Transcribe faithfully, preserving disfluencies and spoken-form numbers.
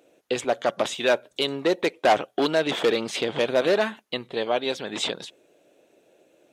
es la capacidad en detectar una diferencia verdadera entre varias mediciones.